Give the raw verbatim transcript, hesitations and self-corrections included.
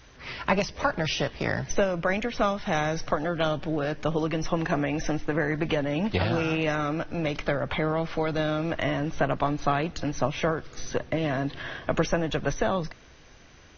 I guess, partnership here? So Brainerd South has partnered up with the Hooligans Homecoming since the very beginning. Yeah. We um, make their apparel for them and set up on site and sell shirts, and a percentage of the sales